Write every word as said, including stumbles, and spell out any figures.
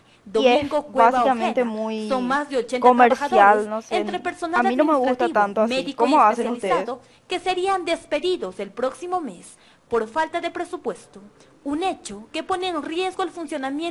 Domingos, y es básicamente muy son más de ochenta comercial, no sé, entre personal a mí no me gusta tanto así. ¿Cómo hacen ustedes? Que serían despedidos el próximo mes por falta de presupuesto, un hecho que pone en riesgo el funcionamiento